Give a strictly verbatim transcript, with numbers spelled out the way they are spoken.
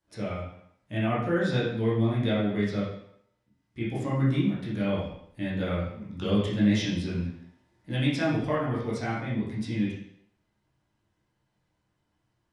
to, and our prayers that, Lord willing, God will raise up people from Redeemer to go and uh, go to the nations. And in the meantime, we'll partner with what's happening. We'll continue to